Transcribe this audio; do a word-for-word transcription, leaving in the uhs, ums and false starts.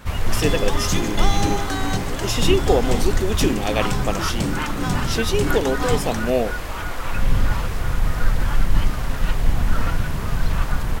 惑星だから地球にいる。で主人公はもうずっと宇宙に上がりっぱなし。主人公のお父さんも